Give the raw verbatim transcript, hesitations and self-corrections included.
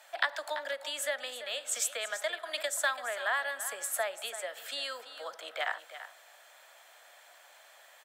A tu concretiza mehine, sistema telecomunicação relaram se sai desafio botida.